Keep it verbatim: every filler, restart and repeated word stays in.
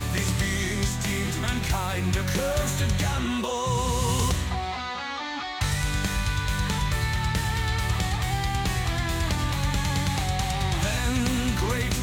These beings deemed mankind a cursed gamble. Then great